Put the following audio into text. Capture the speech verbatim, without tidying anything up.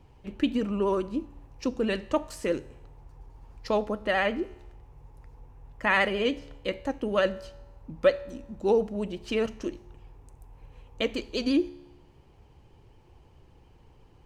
pijirlooji cukalel toksel copotaji kareji e tatuwalji baɗɗi goobuji ceertuɗi ete ɗiɗi